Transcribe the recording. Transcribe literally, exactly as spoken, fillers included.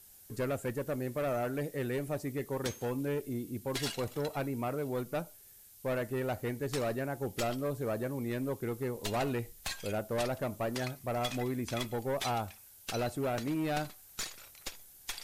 Ya la fecha también para darles el énfasis que corresponde y, y por supuesto animar de vuelta para que la gente se vayan acoplando, se vayan uniendo. Creo que vale, ¿verdad?, todas las campañas para movilizar un poco a, a la ciudadanía,